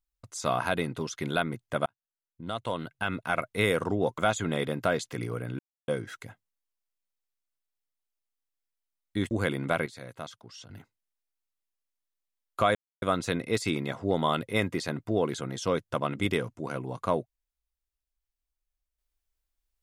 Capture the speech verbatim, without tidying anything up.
Vatsaa hädin tuskin lämmittävä Naton M R E-ruok väsyneiden taistelijoiden löyhkä. Yhtä puhelin värisee taskussani. Kaivan sen esiin ja huomaan entisen puolisoni soittavan videopuhelua kaukaa.